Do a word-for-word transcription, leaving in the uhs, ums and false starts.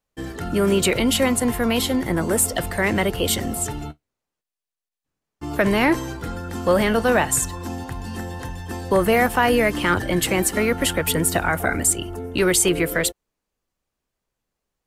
You'll need your insurance information and a list of current medications. From there, we'll handle the rest. We'll verify your account and transfer your prescriptions to our pharmacy. You'll receive your first